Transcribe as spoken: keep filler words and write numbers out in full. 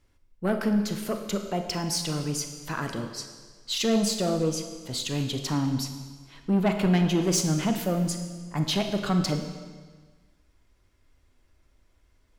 Welcome to Fucked Up Bedtime Stories for Adults. Strange stories for stranger times. We recommend you listen on headphones and check the content